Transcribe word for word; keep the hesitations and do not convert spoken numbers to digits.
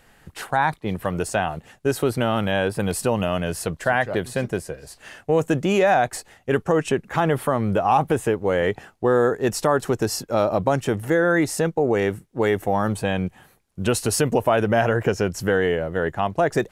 subtracting from the sound. This was known as, and is still known as, subtractive synthesis. Well, with the D X, it approached it kind of from the opposite way, where it starts with a, uh, a bunch of very simple wave waveforms, and just to simplify the matter, because it's very, uh, very complex, it